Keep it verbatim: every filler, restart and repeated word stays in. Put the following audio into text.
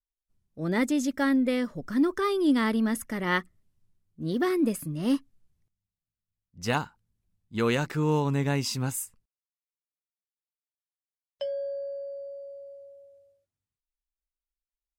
同じ時間で他の会議がありますから、にばんですね。じゃあ、予約をお願いします。